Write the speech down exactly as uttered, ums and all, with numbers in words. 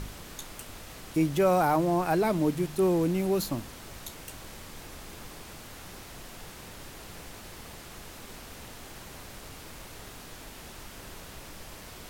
Ìjọ àwọn alámòójútó oníwòsàn.